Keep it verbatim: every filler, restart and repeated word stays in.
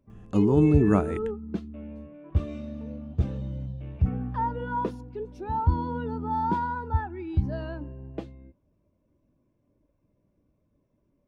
A lonely ride. I've lost control of all my reason.